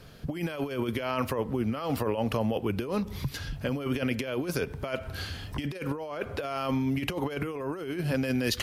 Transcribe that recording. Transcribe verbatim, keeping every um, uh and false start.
We know where we're going for. We've known for a long time what we're doing and where we're going to go with it. But you're dead right. Um, you talk about Uluru, and then there's